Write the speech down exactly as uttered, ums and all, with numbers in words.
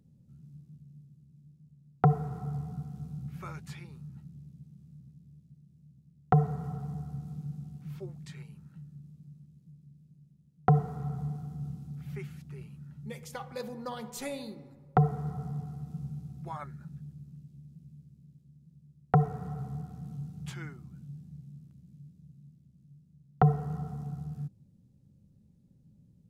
Thirteen. Fourteen. Fifteen. Next up, level nineteen. One. Two.